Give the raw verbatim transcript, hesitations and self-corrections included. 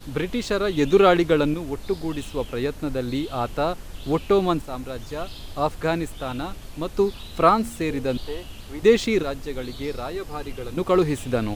ಬ್ರಿಟಿಷರ ಎದುರಾಳಿಗಳನ್ನು ಒಟ್ಟುಗೂಡಿಸುವ ಪ್ರಯತ್ನದಲ್ಲಿ ಆತ ಒಟ್ಟೋಮನ್ ಸಾಮ್ರಾಜ್ಯ, ಅಫ್ಘಾನಿಸ್ತಾನ ಮತ್ತು ಫ್ರಾನ್ಸ್ ಸೇರಿದಂತೆ ವಿದೇಶಿ ರಾಜ್ಯಗಳಿಗೆ ರಾಯಭಾರಿಗಳನ್ನು ಕಳುಹಿಸಿದನು.